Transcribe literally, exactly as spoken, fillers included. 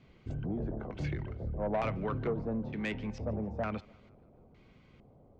music comes here with. A lot of work goes into making something sound